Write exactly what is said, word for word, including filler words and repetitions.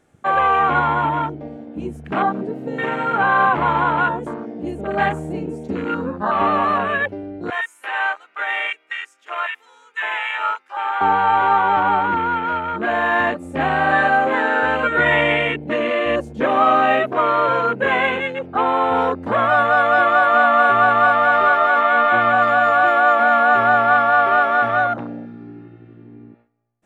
He's come to fill our hearts, His blessings to impart. Let's celebrate this joyful day, oh come. Let's celebrate this joyful day, oh come.